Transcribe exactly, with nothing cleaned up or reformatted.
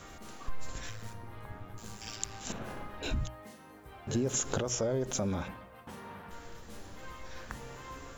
Yes, красавица она.